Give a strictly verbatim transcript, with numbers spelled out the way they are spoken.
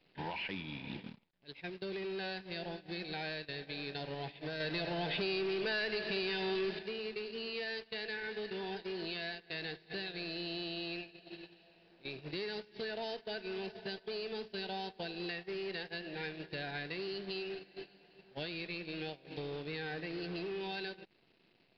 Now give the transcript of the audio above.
رحيم. الحمد لله رب العالمين الرحمن الرحيم مالك يوم الدين إياك نعبد وإياك نستعين اهدنا الصراط المستقيم صراط الذين أنعمت عليهم غير المغضوب عليهم ولا